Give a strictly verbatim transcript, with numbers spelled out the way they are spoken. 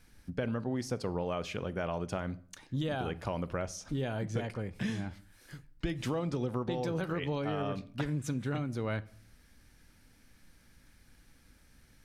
Ben, remember we used to have to roll out shit like that all the time? Yeah. Like calling the press. Yeah, exactly. Like, yeah. Big drone deliverable. Big deliverable. You're um, giving some drones away.